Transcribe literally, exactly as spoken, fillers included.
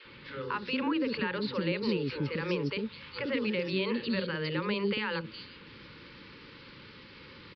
Afirmo y declaro solemne y sinceramente que serviré bien y verdaderamente a la